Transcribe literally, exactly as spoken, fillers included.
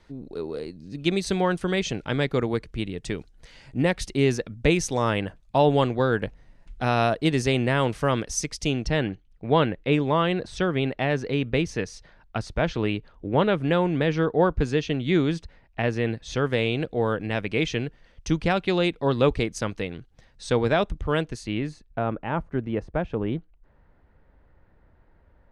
Give me some more information. I might go to Wikipedia too. Next is baseline, all one word. Uh, it is a noun from sixteen ten. One, a line serving as a basis, especially one of known measure or position used, as in surveying or navigation, to calculate or locate something. So without the parentheses, um, after the especially,